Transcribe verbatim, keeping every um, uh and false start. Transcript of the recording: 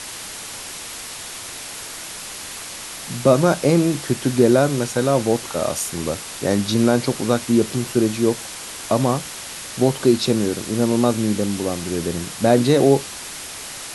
Bana en kötü gelen mesela vodka aslında. Yani cinden çok uzak bir yapım süreci yok. Ama vodka içemiyorum. İnanılmaz midemi bulandırıyor benim. Bence o